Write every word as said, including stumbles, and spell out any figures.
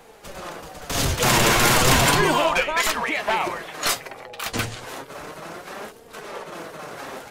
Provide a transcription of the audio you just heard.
Reloading! Victory is ours!